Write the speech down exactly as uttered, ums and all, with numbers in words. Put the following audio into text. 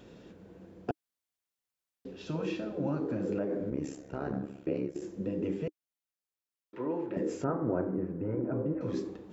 Social workers like Miss Tan face the defense prove that someone is being abused.